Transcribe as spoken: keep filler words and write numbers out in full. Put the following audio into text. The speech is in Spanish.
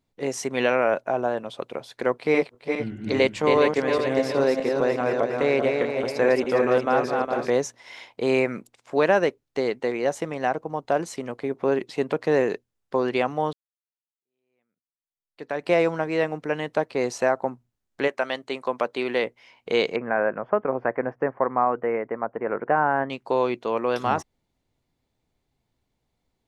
es similar a, a la de nosotros. Creo que el Ujú. hecho de que mencionen eso de que pueden haber bacterias, que nos cueste ver y todo lo demás, o tal vez em, fuera de, de, de vida similar como tal, sino que yo podr- siento que podríamos, ¿qué tal que haya una vida en un planeta que sea completamente incompatible eh, en la de nosotros? O sea, que no estén formados de, de material orgánico y todo lo demás.